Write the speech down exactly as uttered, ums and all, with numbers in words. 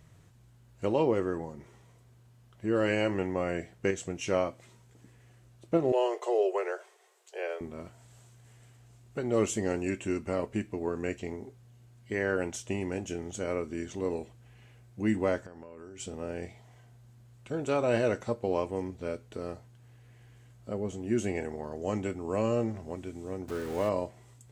Hello everyone. Here I am in my basement shop. It's been a long cold winter, and uh, been noticing on YouTube how people were making air and steam engines out of these little weed whacker motors, and I turns out I had a couple of them that uh, I wasn't using anymore. One didn't run, one didn't run very well,